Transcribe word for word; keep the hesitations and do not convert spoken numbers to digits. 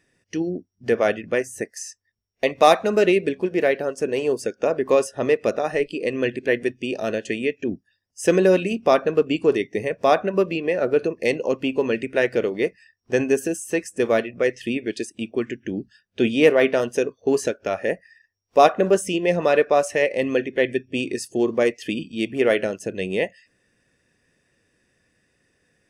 Two divided by six. And part number A बिल्कुल भी right answer नहीं हो सकता बिकॉज हमें पता है कि n मल्टीप्लाइड विद p आना चाहिए to. Similarly part number B को देखते हैं। पार्ट नंबर बी में अगर तुम n और p को मल्टीप्लाई करोगे then this is six divided by three which is equal to to, तो ये राइट आंसर हो सकता है। पार्ट नंबर सी में हमारे पास है n multiplied with p is four by three, ये भी राइट आंसर नहीं है।